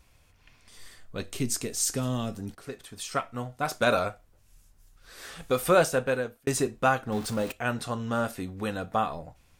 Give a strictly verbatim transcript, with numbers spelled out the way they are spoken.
where kids get scarred and clipped with shrapnel. That's better. But first I better visit Bagnall to make Anton Murphy win a battle.